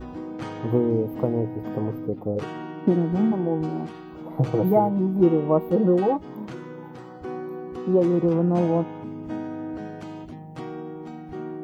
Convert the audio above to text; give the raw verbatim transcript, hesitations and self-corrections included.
Вы склоняетесь к тому, что это... Перемена молния. Я не верю в ваше НЛО. Я верю в НЛО.